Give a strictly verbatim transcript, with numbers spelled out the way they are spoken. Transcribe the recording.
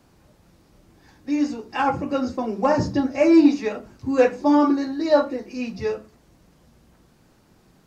These were Africans from Western Asia who had formerly lived in Egypt.